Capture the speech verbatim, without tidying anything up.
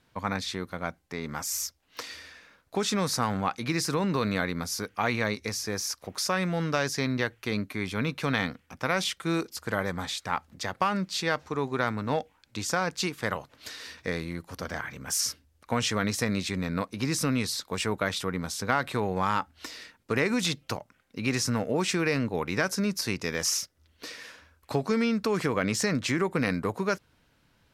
お話を伺っています。越野さんはイギリスロンドンにあります アイアイエスエス 国際問題戦略研究所に去年新しく作られましたジャパンチアプログラムのリサーチフェローということであります。今週はにせんにじゅうねんのイギリスのニュースご紹介しておりますが、今日はブレグジット、イギリスの欧州連合離脱についてです。国民投票がにせんじゅうろくねんろくがつ